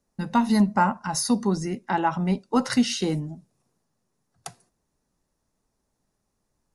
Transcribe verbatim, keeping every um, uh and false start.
ne parviennent pas à s'opposer à l'armée autrichienne.